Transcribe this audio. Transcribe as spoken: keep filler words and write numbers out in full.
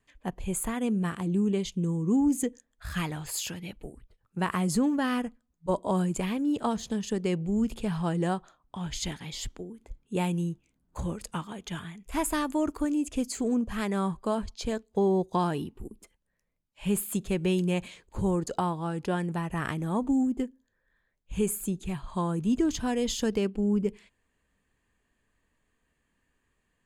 و پسر معلولش نوروز خلاص شده بود و از اون ور با آدمی آشنا شده بود که حالا عاشقش بود، یعنی کرد آقا جان. تصور کنید که تو اون پناهگاه چه قوقایی بود. حسی که بین کرد آقا جان و رعنا بود، حسی که هادی دچارش شده بود